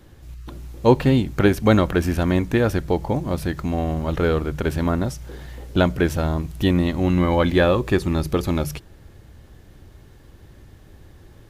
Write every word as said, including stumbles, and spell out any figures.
Ok, pres- bueno, precisamente hace poco, hace como alrededor de tres semanas, la empresa tiene un nuevo aliado que es unas personas